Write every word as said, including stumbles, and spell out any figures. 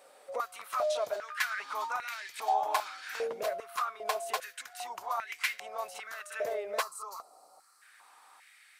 Qua ti faccia bello carico dall'alto. Merda infami, non siete tutti uguali, quindi non ti mettere in mezzo.